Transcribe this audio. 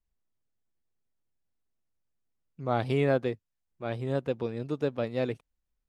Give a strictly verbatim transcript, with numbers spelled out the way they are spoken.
Imagínate, imagínate poniéndote pañales.